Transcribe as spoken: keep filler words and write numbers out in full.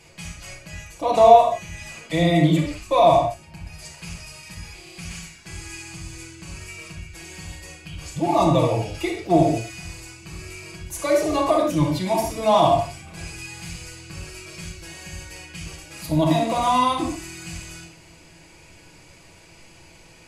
ただ、えー、にじゅっパーセント どうなんだろう、結構使いそうなカルツの気もするな。その辺かな。